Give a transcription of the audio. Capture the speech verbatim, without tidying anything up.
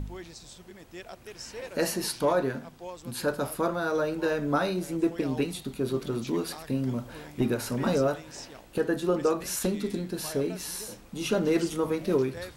Essa história, de certa forma, ela ainda é mais independente do que as outras duas, que tem uma ligação maior, que é da Dylan Dog cento e trinta e seis, de janeiro de noventa e oito.